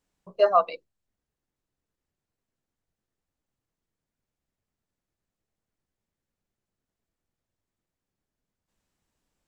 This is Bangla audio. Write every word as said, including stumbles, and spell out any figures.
করতে হবে।